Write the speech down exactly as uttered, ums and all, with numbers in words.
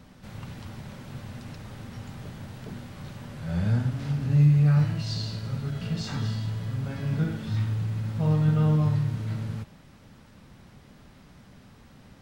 And the ice of her kisses lingers on and on.